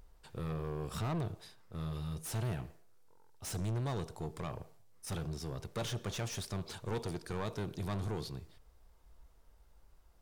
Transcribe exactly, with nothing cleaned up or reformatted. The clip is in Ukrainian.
хана царем. А самі не мали такого права царем називати. Перший почав щось там рота відкривати Іван Грозний.